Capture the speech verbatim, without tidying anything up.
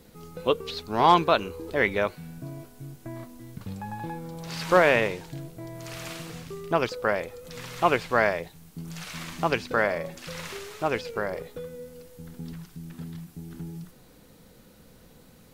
Whoops, wrong button. There you go. Spray. Another spray. Another spray. Another spray. Another spray.